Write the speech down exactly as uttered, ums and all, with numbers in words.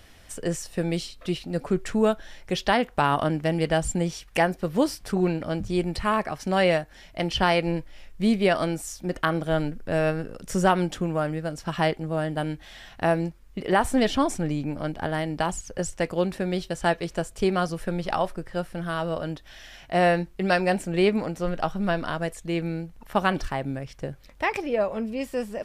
Es ist für mich durch eine Kultur gestaltbar. Und wenn wir das nicht ganz bewusst tun und jeden Tag aufs Neue entscheiden, wie wir uns mit anderen äh, zusammentun wollen, wie wir uns verhalten wollen, dann ähm, lassen wir Chancen liegen. Und allein das ist der Grund für mich, weshalb ich das Thema so für mich aufgegriffen habe und äh, in meinem ganzen Leben und somit auch in meinem Arbeitsleben vorantreiben möchte. Danke dir. Und wie ist es